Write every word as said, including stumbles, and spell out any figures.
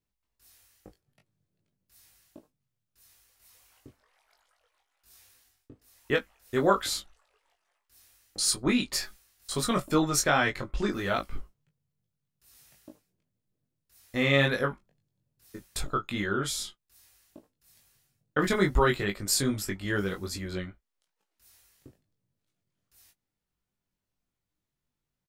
Yep, it works. Sweet. So it's going to fill this guy completely up. And it took our gears. Every time we break it, it consumes the gear that it was using.